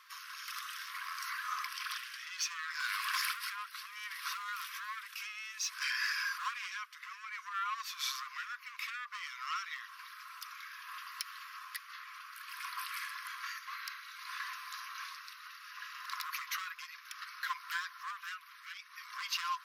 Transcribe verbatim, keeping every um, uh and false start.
These here guys, look how clean and clear the Florida Keys. Why do you have to go anywhere else? This is American Caribbean right here. Okay, try to get him. Come back, burn down the gate, and reach out.